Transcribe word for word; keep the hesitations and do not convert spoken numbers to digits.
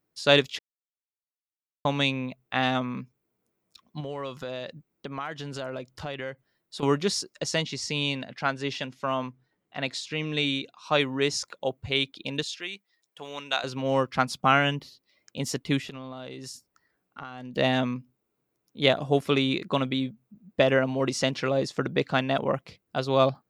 side of becoming um more of a, the margins are like tighter. So we're just essentially seeing a transition from an extremely high risk, opaque industry to one that is more transparent, institutionalized, and um, yeah, hopefully going to be better and more decentralized for the Bitcoin network as well.